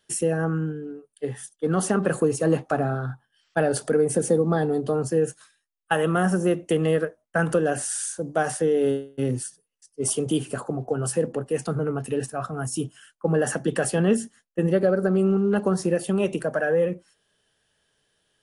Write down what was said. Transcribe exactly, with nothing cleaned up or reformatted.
sean, es, que no sean perjudiciales para, para la supervivencia del ser humano. Entonces, además de tener tanto las bases este, científicas como conocer por qué estos nanomateriales trabajan así, como las aplicaciones, tendría que haber también una consideración ética para ver